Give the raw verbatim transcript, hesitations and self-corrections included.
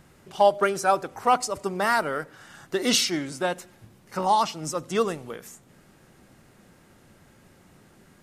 Paul brings out the crux of the matter, the issues that Colossians are dealing with.